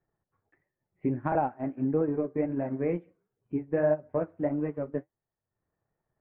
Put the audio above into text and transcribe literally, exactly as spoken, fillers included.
Sinhala, an Indo-European language, is the first language of the